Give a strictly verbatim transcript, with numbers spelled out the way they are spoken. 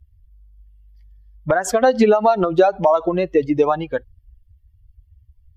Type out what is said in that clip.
બનાસકાંઠા જિલ્લામાં નવજાત બાળકોને ત્યજી દેવાની ઘટના